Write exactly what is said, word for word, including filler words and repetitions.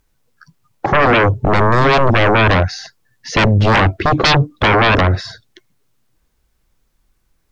Kolo nenion valoras, sed ĝia piko doloras.